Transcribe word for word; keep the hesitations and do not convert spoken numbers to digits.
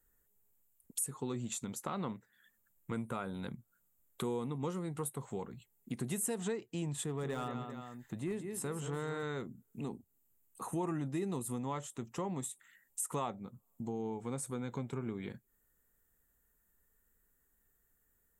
психологічним станом, ментальним, то, ну, може він просто хворий. І тоді це вже інший варіант. варіант. Тоді, тоді це вже, ну, хвору людину звинувачувати в чомусь складно, бо вона себе не контролює.